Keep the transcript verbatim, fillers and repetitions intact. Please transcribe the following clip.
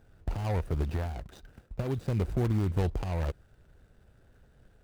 power for the jacks. That would send a forty-eight volt power